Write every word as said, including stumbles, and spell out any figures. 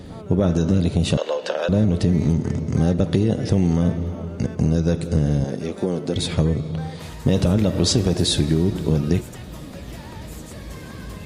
وبعد ذلك إن شاء الله تعالى نتم ما بقي، ثم يكون الدرس حول ما يتعلق بصفة السجود والذكر.